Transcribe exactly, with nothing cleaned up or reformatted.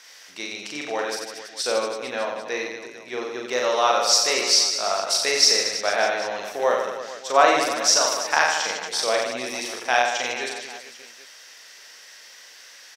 gigging keyboardist. So, you know, they you'll, you'll get a lot of space, uh, space savings by having only four of them. So I use them myself for patch changes. So I can use these for patch changes.